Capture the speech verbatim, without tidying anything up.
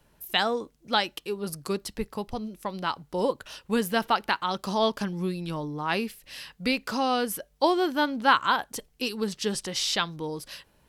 felt like it was good to pick up on from that book was the fact that alcohol can ruin your life, because other than that, it was just a shambles.